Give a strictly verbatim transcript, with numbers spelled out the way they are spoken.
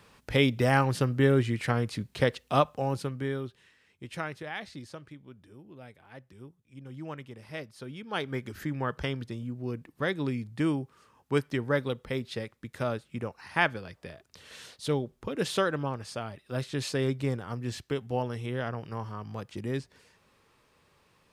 pay down some bills. You're trying to catch up on some bills. You're trying to actually, some people do, like I do, you know, you want to get ahead. So you might make a few more payments than you would regularly do with your regular paycheck because you don't have it like that. So put a certain amount aside. Let's just say, again, I'm just spitballing here. I don't know how much it is.